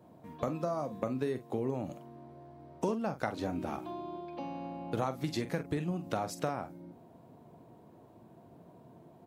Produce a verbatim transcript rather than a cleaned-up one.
ਬੰਦਾ ਬੰਦੇ ਕੋਲੋਂ ਓਲਾ ਕਰ ਜਾਂਦਾ। ਰੱਬ ਵੀ ਜੇਕਰ ਪਹਿਲੋਂ ਦੱਸਦਾ